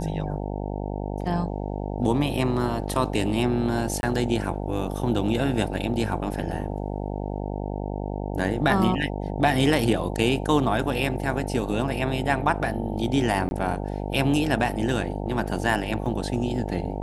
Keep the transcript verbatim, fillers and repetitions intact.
Gì nhỉ? Sao? Bố mẹ em ờ, cho tiền em ờ, sang đây đi học ờ, không đồng nghĩa với việc là em đi học em phải làm. Đấy, bạn ấy Ờ, lại bạn ấy lại hiểu cái câu nói của em theo cái chiều hướng là em ấy đang bắt bạn ấy đi làm và em nghĩ là bạn ấy lười, nhưng mà thật ra là em không có suy nghĩ như thế.